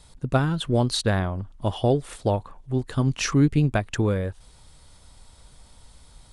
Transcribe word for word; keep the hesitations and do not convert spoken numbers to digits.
The bars once down, a whole flock will come trooping back to Earth.